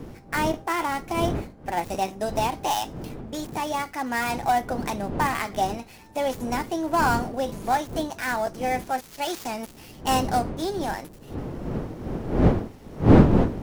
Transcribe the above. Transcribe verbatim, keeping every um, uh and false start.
ay para kay President Duterte. Bisaya ka man or kung ano pa, again, there is nothing wrong with voicing out your frustrations and opinions.